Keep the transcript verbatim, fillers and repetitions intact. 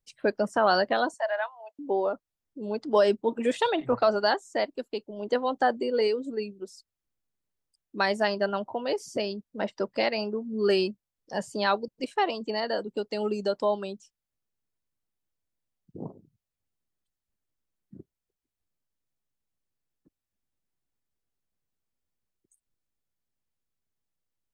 Acho que foi cancelada. Aquela série era muito boa. Muito boa. E por- justamente por causa da série que eu fiquei com muita vontade de ler os livros. Mas ainda não comecei. Mas estou querendo ler. Assim, algo diferente, né? da- Do que eu tenho lido atualmente.